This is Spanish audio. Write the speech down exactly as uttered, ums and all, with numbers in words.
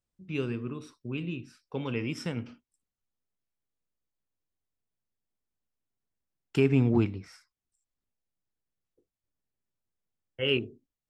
Pio de Bruce Willis, ¿cómo le dicen? Kevin Willis. Hey,